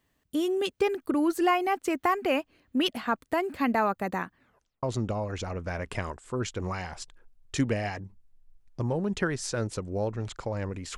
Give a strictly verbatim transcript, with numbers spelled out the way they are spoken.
ᱤᱧ ᱢᱤᱫᱴᱟᱝ cruise liner ᱪᱮᱛᱟᱱ ᱨᱮ ᱢᱤᱫ ᱦᱟᱯᱛᱟᱧ ᱠᱷᱟᱸᱰᱟᱣ ᱟᱠᱟᱫᱟ one thousand dollars out of that account, first and last. Too bad. A momentary sense of Waldron's calamity